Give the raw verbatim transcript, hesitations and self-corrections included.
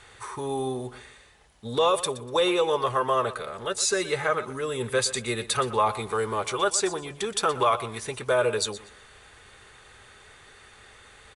who love to wail on the harmonica. And let's say you haven't really investigated tongue blocking very much, or let's say when you do tongue blocking, you think about it as a